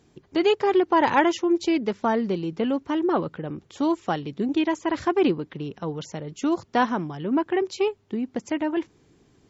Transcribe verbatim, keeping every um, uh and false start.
د دې کار لپاره اړه شوم چې د فال د لیدلو پلمه وکړم، څو فال لیدونکي را سره خبرې وکړي او ورسره جوخت دا هم معلومه کړم چې دوی په څه ډول